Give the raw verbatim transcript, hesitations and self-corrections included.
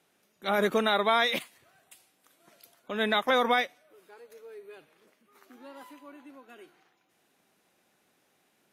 Gari kon arbai. Kon nakle arbai. Gari dibo ibar. Ibar ase kore dibo gari.